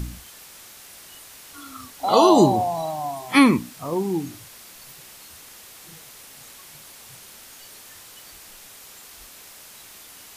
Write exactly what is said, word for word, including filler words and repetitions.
Oh. Mm. Oh.